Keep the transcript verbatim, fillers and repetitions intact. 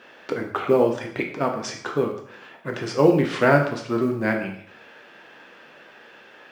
and clothes he picked up as he could, and his only friend was little Nanny.